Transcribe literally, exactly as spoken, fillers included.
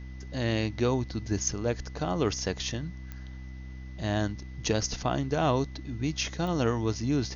uh, go to the select color section and just find out which color was used